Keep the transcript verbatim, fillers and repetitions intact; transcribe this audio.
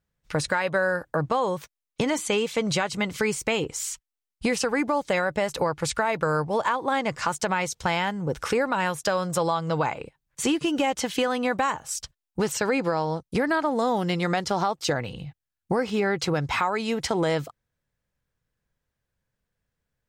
prescriber, or both in a safe and judgment-free space. Your Cerebral therapist or prescriber will outline a customized plan with clear milestones along the way, so you can get to feeling your best. With Cerebral, you're not alone in your mental health journey. We're here to empower you to live